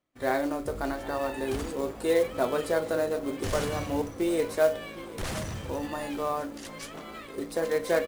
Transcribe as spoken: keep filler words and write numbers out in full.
Dragon అయితే connect అవ్వట్లేదు. Okay double షాట్తో అయితే గుర్తుపడదాం. OP head shot. Oh my God head shot head shot